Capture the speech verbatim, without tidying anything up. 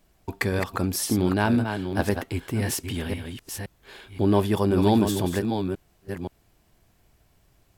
Mon cœur, comme si mon âme avait été aspirée. Mon environnement me semblait